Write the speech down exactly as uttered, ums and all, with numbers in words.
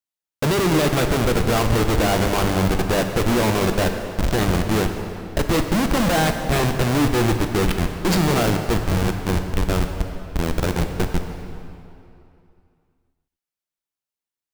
And they didn't like my thing about the brown paper bag and monument to the dead, but we all know that that's the same in here. I said, can you come back and, and revisit the station? This is what I was thinking. This was, you know, you know, that I was thinking.